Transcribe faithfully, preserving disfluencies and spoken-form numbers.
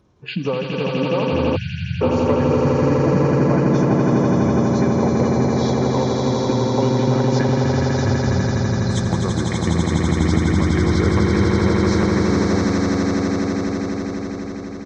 Seite der Oder. Das war die das ist jetzt auch bei uns in Folge achtzehn. Das ist gut, dass wir sind im Matthäus Evangelium.